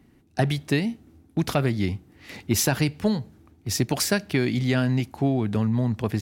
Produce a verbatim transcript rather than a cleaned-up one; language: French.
habiter ou travailler. Et ça répond. Et c'est pour ça qu'il y a un écho dans le monde professionnel.